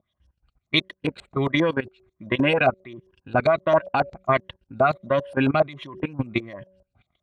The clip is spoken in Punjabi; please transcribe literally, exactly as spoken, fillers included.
ਇੱਕ ਇੱਕ ਸਟੂਡੀਓ ਵਿੱਚ ਦਿਨੇ ਰਾਤੀ ਲਗਾਤਾਰ ਅੱਠ ਅੱਠ ਦਸ ਦਸ ਫਿਲਮਾਂ ਦੀ ਸ਼ੂਟਿੰਗ ਹੁੰਦੀ ਹੈ।